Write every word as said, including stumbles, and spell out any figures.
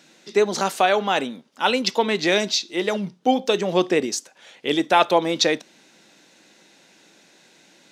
Temos Rafael Marinho. Além de comediante, ele é um puta de um roteirista. Ele tá atualmente aí